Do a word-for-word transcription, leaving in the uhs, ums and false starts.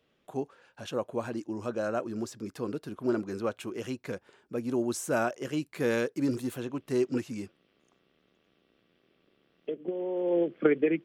ko hashobora kuba hari uruhagarara uyu munsi mu gitondo. Turi kumwe na mugenzi wacu Eric bagira ubusa. Eric, ibintu byifashe gute muri iki gihe? Ego Frederic,